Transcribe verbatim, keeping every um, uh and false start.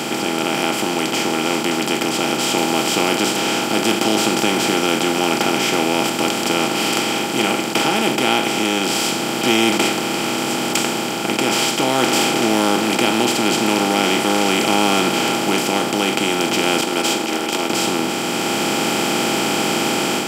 everything that I have from Weight Shorter. That would be ridiculous. I have so much. So I just, I did pull some things here that I do want to kind of show off. But, uh, you know, he kind of got his big, I guess, start, or he got most of his notoriety early on with Art Blakey and the Jazz Messengers on some